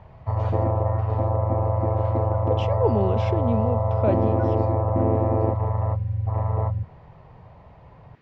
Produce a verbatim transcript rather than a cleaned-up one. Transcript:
Почему малыши не могут ходить?